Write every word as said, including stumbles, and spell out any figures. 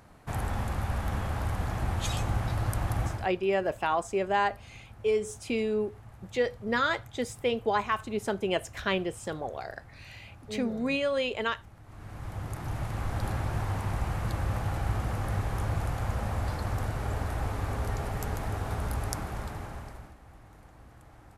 Idea, the fallacy of that is to ju- not just think, well, I have to do something that's kind of similar. Mm-hmm. To really, and I,